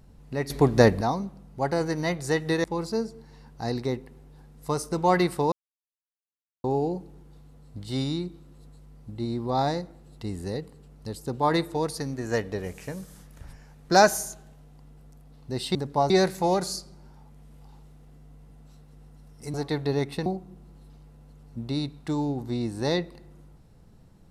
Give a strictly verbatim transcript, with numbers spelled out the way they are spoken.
Let us put that down. What are the net z direct forces? I will get first the body force rho g dy dz, that is the body force in the z direction, plus the shear, the shear force in positive direction d two v z